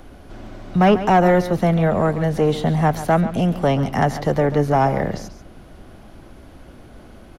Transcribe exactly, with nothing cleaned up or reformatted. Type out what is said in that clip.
Might others within your organization have some inkling as to their desires?